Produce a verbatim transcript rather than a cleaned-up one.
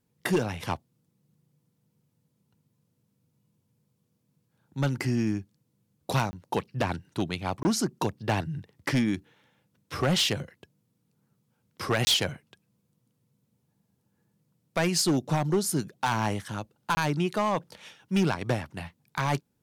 คืออะไรครับมันคือความกดดันถูกไหมครับรู้สึกกดดันคือ pressured pressured ไปสู่ความรู้สึกอายครับอายนี่ก็มีหลายแบบนะอาย